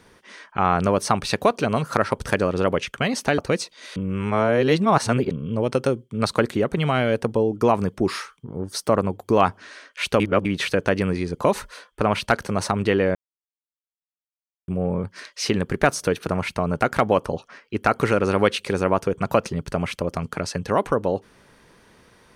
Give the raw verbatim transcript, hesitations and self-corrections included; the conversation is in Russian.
А, но вот сам по себе Kotlin, он хорошо подходил разработчикам, и они стали отводить лезьмоваться. Ну вот это, насколько я понимаю, это был главный пуш в сторону Гугла, чтобы объявить, что это один из языков, потому что так-то на самом деле ему сильно препятствовать, потому что он и так работал, и так уже разработчики разрабатывают на Kotlin, потому что вот он как раз interoperable.